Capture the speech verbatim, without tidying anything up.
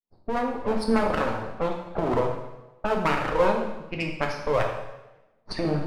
Es marrón oscuro o marrón grisáceo, sin